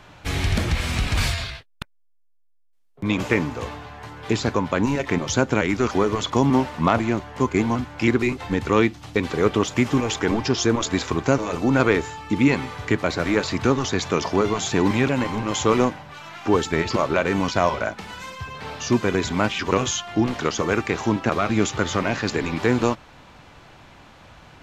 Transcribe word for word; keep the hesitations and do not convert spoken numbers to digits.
Nintendo. Esa compañía que nos ha traído juegos como Mario, Pokémon, Kirby, Metroid, entre otros títulos que muchos hemos disfrutado alguna vez. Y bien, ¿qué pasaría si todos estos juegos se unieran en uno solo? Pues de eso hablaremos ahora. Super Smash Bros., un crossover que junta varios personajes de Nintendo.